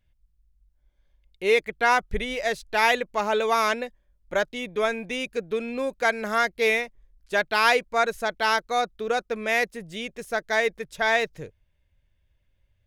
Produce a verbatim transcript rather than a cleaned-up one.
एक टा फ्रीस्टाइल पहलवान प्रतिद्वन्द्वीक दुनू कन्हाकेँ चटाइपर सटा कऽ तुरत मैच जीति सकैत छथि।